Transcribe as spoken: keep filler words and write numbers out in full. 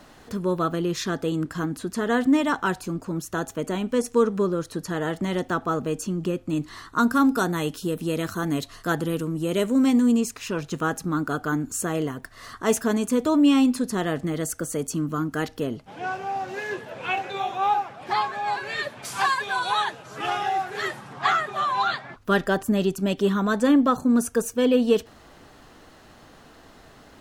Թվով ավելի շատ էին, քան ցուցարարները, արդյունքում ստացվեց այնպես, որ բոլոր ցուցարարները տապալվեցին գետնին, անգամ կանայք եւ երեխաներ, կադրերում երևում է նույնիսկ շրջված մանկական սայլակ։ Այսքանից հետո միայն ցուցարարները սկսեցին վանկարկել։ Վարկածներից մեկի համաձայն բախումը սկսվել է, երբ